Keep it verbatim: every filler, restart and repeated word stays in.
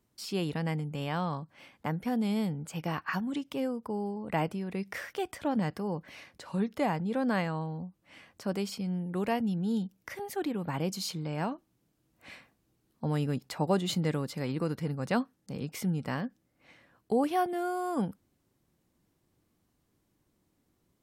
시에 일어나는데요. 남편은 제가 아무리 깨우고 라디오를 크게 틀어놔도 절대 안 일어나요. 저 대신 로라님이 큰 소리로 말해주실래요? 어머, 이거 적어주신 대로 제가 읽어도 되는 거죠? 네, 읽습니다. 오현웅!